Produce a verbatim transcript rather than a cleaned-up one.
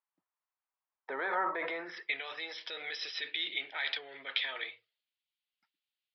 The river begins in northeastern Mississippi in Itawamba County.